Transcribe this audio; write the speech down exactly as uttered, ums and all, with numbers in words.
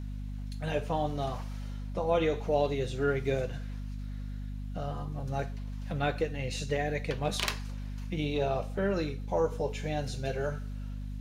and I found the, the audio quality is very good. Um, I'm not I'm not getting any static. It must be a fairly powerful transmitter.